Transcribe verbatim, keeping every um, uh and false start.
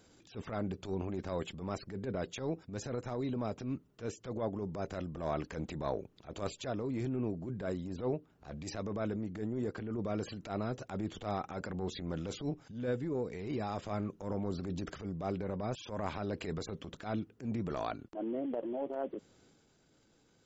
ስፍራ እንድትሆን ሁኔታዎች በማስገደዳቸው መሰረታዊ ልማትም ተስተጓጉሎባታል ብለዋል ከንቲባው። አቶ አስቻለው ይህንኑ ጉዳይ ይዘው አዲስ አበባ ለሚገኙ የክልሉ ባለስልጣናት አቤቱታ አቅርበው ሲመለሱ ለቪኦኤ የአፋን ኦሮሞ ዝግጅት ክፍል ባልደረባ ሶራ ሐለኬ በሰጡት ቃል እንዲህ ብለዋል።